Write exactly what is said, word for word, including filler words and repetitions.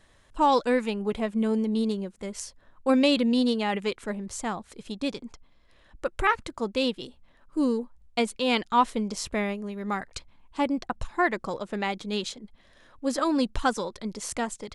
Paul Irving would have known the meaning of this, or made a meaning out of it for himself if he didn't. But Practical Davy, who, as Anne often despairingly remarked, hadn't a particle of imagination, was only puzzled and disgusted.